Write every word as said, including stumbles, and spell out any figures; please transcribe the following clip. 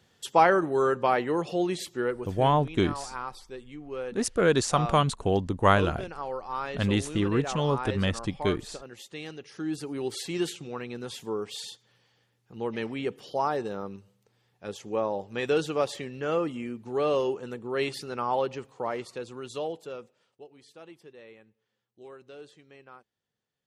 inspired word by your Holy Spirit, with the wild goose. This bird is sometimes uh, called the greylag, and is the original of the domestic goose. To understand the truths that we will see this morning in this verse, and Lord, may we apply them as well. May those of us who know you grow in the grace and the knowledge of Christ as a result of what we study today, and Lord, those who may not